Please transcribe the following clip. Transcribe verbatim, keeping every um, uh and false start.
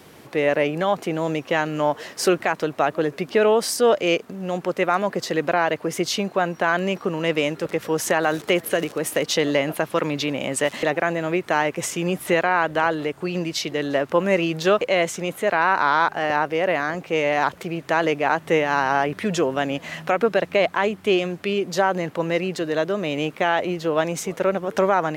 per i noti nomi che hanno solcato il palco del Picchio Rosso, e non potevamo che celebrare questi cinquanta anni con un evento che fosse all'altezza di questa eccellenza formiginese. La grande novità è che si inizierà dalle quindici del pomeriggio e si inizierà a eh, avere anche attività legate ai più giovani, proprio perché ai tempi, già nel pomeriggio della domenica, i giovani si trovavano